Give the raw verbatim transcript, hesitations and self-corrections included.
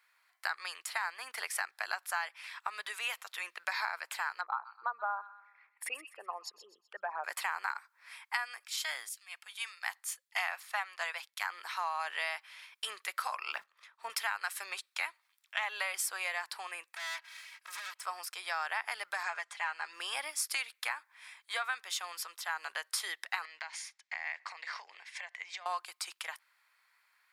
min träning till exempel, att så här, ja men du vet att du inte behöver träna, va? Man bara, finns det någon som inte behöver träna? En tjej som är på gymmet eh, fem dagar i veckan har eh, inte koll. Hon tränar för mycket, eller så är det att hon inte vet vad hon ska göra eller behöver träna mer styrka. Jag var en person som tränade typ endast eh, kondition för att jag tycker att